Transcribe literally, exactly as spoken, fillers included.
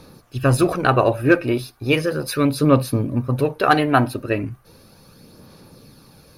Die versuchen aber auch wirklich, jede Situation zu nutzen, um Produkte an den Mann zu bringen.